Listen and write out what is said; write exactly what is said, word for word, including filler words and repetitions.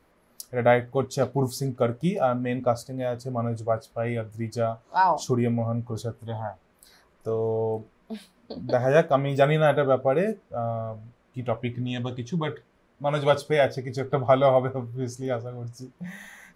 এটা ডাইরেক্ট করছে অপূর্ব সিং কার্কি আর main casting এ আছে মনোজ বাজপেয়ী অদ্রিজা সূর্যমোহন কুলক্ষেত্রে। হ্যাঁ, তো দেখা যাক, আমি জানি না এটা ব্যাপারে কি টপিক নিয়ে বা কিছু, বাট মনোজ বাজপেয়ী আছে, কিছু একটা ভালো হবে অবভিয়াসলি আশা করছি।